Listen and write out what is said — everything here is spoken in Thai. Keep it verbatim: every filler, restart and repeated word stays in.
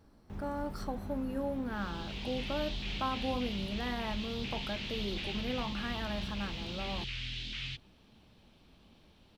ก็เขาคงยุ่งอ่ะกูก็ตาบวมอย่างนี้แหละมึงปกติกูไม่ได้ร้องไห้อะไรขนาดนั้นหรอก